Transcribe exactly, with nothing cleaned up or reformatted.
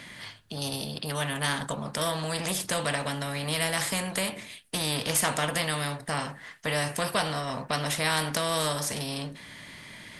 Y, y bueno, nada, como todo muy listo para cuando viniera la gente y esa parte no me gustaba. Pero después cuando, cuando llegaban todos y